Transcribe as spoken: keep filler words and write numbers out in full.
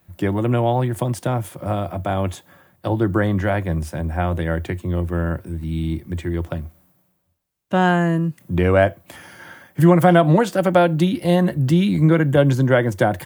Get, let them know all your fun stuff uh, about Elder Brain Dragons and how they are taking over the material plane. Fun. Do it. If you want to find out more stuff about D and D, you can go to dungeons and dragons dot